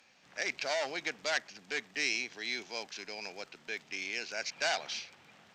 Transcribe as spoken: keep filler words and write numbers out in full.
Hey, Tall, when we get back to the Big D, for you folks who don't know what the Big D is, that's Dallas.